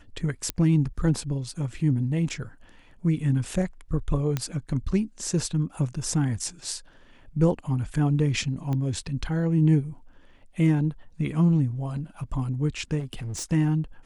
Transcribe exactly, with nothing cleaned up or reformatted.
To explain the principles of human nature, we in effect propose a complete system of the sciences, built on a foundation almost entirely new, and the only one upon which they can stand